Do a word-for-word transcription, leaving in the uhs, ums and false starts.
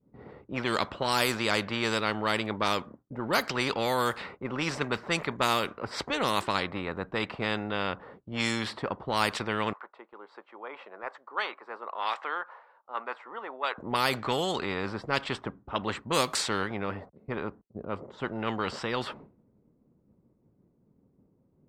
either apply the idea that I'm writing about directly, or it leads them to think about a spin-off idea that they can uh, use to apply to their own particular situation. And that's great, because as an author, um, that's really what my goal is. It's not just to publish books or, you know, hit a, a certain number of sales